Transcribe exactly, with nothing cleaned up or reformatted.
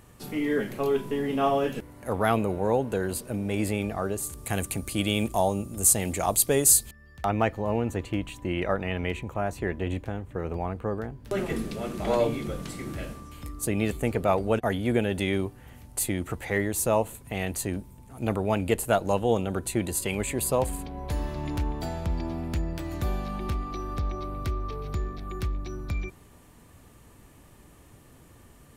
sphere and color theory knowledge. Around the world, there's amazing artists kind of competing all in the same job space. I'm Michael Owens. I teach the art and animation class here at DigiPen for the Wanted program. Like it's one body, well, but two heads. So you need to think about what are you going to do to prepare yourself and to, number one, get to that level, and number two, distinguish yourself.